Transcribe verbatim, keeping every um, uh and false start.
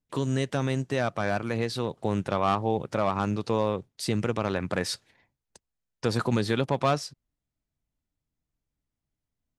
con netamente a pagarles eso con trabajo, trabajando todo siempre para la empresa. Entonces convenció a los papás.